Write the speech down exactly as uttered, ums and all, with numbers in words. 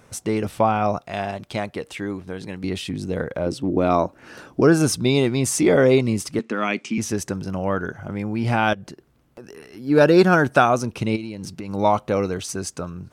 data file and can't get through, there's going to be issues there as well. What does this mean? It means C R A needs to get their I T systems in order. I mean, we had, you had eight hundred thousand Canadians being locked out of their system